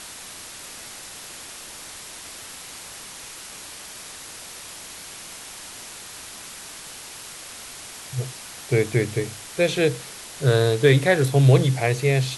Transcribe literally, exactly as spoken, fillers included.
对对对，但是，嗯、对，一开始从模拟盘先